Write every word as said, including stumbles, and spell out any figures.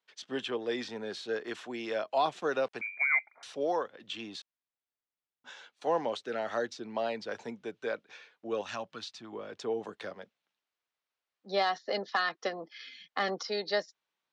spiritual laziness, uh, if we uh, offer it up in- for Jesus foremost in our hearts and minds, I think that that will help us to uh, to overcome it. Yes, in fact, and and to just